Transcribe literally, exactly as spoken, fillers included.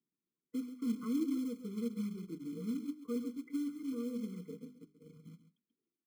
Bis zum einhundert Jahre Jubiläum konnte die Kirche neu hergerichtet werden.